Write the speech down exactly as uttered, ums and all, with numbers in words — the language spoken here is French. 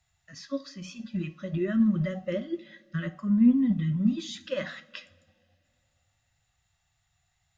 La source est située près du hameau d'Appel, dans la commune de Nieschkerk.